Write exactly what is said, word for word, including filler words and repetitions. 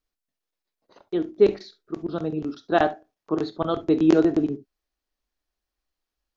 El text, profusament il·lustrat, correspon al període de l'Imperi.